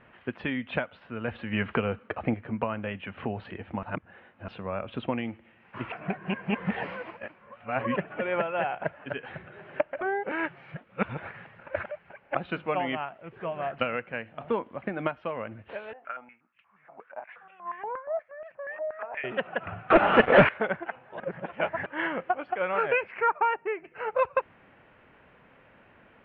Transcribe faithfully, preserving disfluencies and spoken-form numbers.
The two chaps to the left of you have got, a, I think, a combined age of forty, if my that's all right. I was just wondering if... Sorry about that. Is it... I was just wondering it's if... It's not that. No, okay. I thought, I think the maths are right anyway. Um... What's going on here? He's crying!